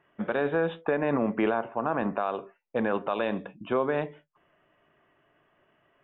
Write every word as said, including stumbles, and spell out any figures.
Les empreses tenen un pilar fonamental en el talent jove.